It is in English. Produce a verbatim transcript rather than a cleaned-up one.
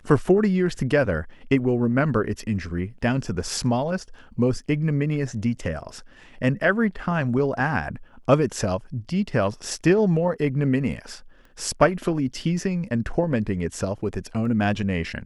For forty years together, it will remember its injury down to the smallest, most ignominious details, and every time will add, of itself, details still more ignominious, spitefully teasing and tormenting itself with its own imagination.